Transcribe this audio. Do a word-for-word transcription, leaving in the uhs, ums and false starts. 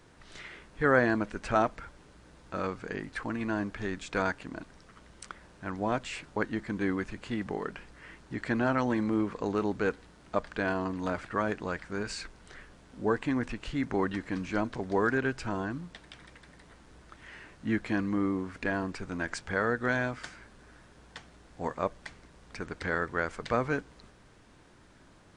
Here I am at the top of a twenty-nine page document, and watch what you can do with your keyboard. You can not only move a little bit up, down, left, right like this. Working with your keyboard, you can jump a word at a time. You can move down to the next paragraph or up to the paragraph above it.